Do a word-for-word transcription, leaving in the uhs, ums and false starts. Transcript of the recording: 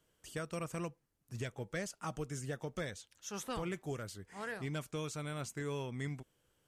Τιά τώρα θέλω διακοπές από τις διακοπές. Σωστό. Πολύ κούραση. Ωραίο. Είναι αυτό σαν ένα αστείο meme που